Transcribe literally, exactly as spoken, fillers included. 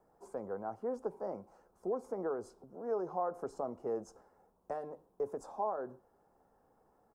finger. Now here's the thing, fourth finger is really hard for some kids, and if it's hard,